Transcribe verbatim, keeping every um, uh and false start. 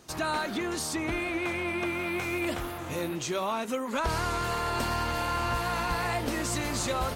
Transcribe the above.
Star you see, enjoy the ride. This is your